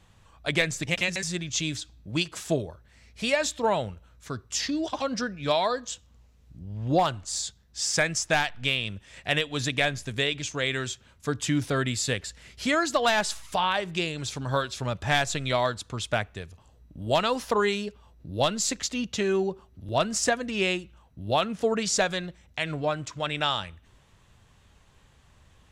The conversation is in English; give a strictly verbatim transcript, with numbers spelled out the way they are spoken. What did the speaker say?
against the Kansas City Chiefs week four. He has thrown for two hundred yards once since that game, and it was against the Vegas Raiders for two thirty-six. Here's the last five games from Hurts from a passing yards perspective. one oh three, one sixty-two, one seventy-eight, one forty-seven, and one twenty-nine.